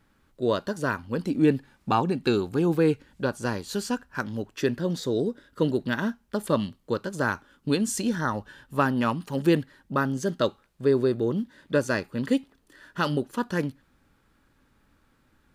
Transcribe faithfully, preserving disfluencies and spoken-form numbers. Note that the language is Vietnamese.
của tác giả Nguyễn Thị Uyên, báo điện tử vê o vê đoạt giải xuất sắc hạng mục truyền thông số Không gục ngã, tác phẩm của tác giả Nguyễn Sĩ Hào và nhóm phóng viên Ban Dân tộc vê o vê bốn đoạt giải khuyến khích. Hạng mục phát thanh